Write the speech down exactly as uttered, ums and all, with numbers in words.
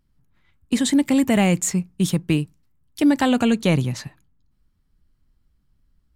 «Ίσως είναι καλύτερα έτσι», είχε πει, και με καλοκαλοκαίριασε.